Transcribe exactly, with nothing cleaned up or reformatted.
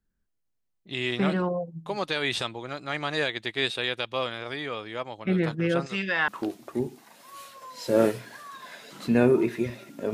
Y no, Pero ¿cómo te avisan? Porque no, no hay manera de que te quedes ahí atrapado en el río, digamos, cuando en el estás río cruzando. sí, vea. Cool, cool. So, to know if you